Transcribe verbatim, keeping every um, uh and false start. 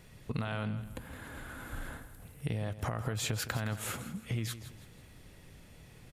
now, and yeah, Parker's just kind of, he's